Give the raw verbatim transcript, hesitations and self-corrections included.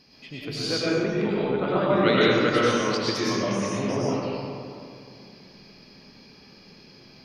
For seven people with a high rate of restaurants this month.